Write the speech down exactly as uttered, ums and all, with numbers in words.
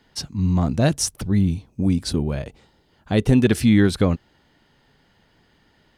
month. That's three weeks away. I attended a few years ago.